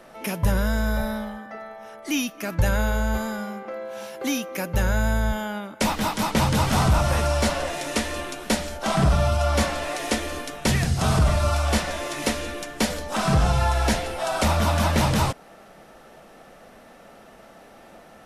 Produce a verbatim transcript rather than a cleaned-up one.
Likadant, likadant, likadant.